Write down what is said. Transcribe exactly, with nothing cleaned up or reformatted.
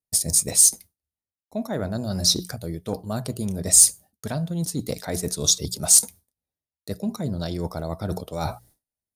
説です。今回は何の話かというと、マーケティングです。ブランドについて解説をしていきます。で、今回の内容からわかることは、